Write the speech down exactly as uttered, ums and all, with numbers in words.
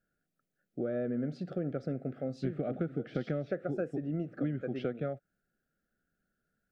Ouais, mais même si tu trouves une personne compréhensive... Faut, après, il faut que chacun... Chaque personne a ses limites. Oui, mais il faut que chachacun...